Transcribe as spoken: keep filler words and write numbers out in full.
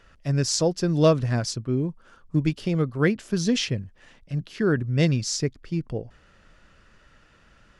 And the Sultan loved Hassebu, who became a great physician and cured many sick people.